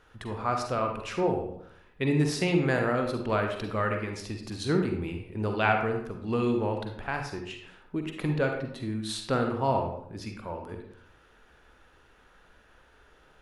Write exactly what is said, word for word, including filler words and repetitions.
into a hostile patrol, and in the same manner I was obliged to guard against his deserting me in the labyrinth of low vaulted passage which conducted to Stun Hall, as he called it.